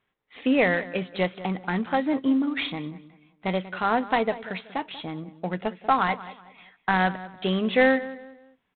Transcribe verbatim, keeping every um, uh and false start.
Fear is just an unpleasant emotion that is caused by the perception or the thoughts of danger,